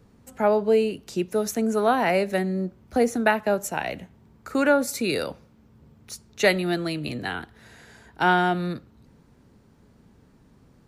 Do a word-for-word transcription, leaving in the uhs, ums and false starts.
Probably keep those things alive and place them back outside. Kudos to you. Just genuinely mean that. Um,